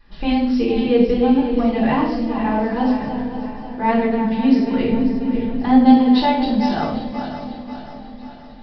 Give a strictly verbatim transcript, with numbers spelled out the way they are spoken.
fancied he had been on the point of asking about her husband, rather confusedly, and then had checked himself.